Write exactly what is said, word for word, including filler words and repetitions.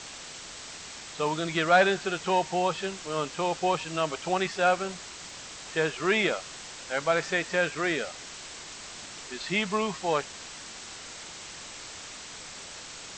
So we're going to get right into the Torah portion. We're on Torah portion number twenty-seven, Tezria. Everybody say Tezria. It's Hebrew for